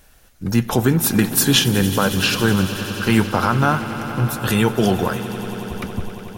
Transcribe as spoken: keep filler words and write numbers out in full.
Die Provinz liegt zwischen den beiden Strömen Río Paraná und Río Uruguay.